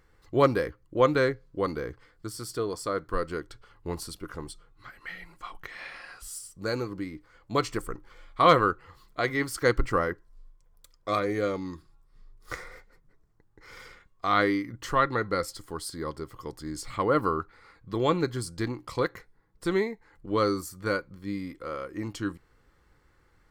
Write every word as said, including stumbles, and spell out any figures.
One day, one day, one day. This is still a side project. Once this becomes my main focus, then it'll be much different. However, I gave Skype a try. I, um... I tried my best to foresee all difficulties. However, the one that just didn't click to me was that the uh, interview